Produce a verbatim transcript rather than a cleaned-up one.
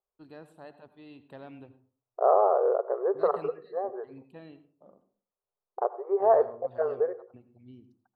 الجهاز ساعتها فيه الكلام ده. اه كان لسه لا ما كان طلعش نازل. كان كان آه، اصل دي هائد يا والله مثلا ايام غير. كانت جميل.